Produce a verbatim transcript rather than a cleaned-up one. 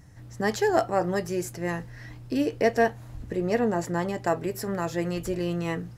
Сначала в одно действие, и это примеры на знание таблицы умножения и деления.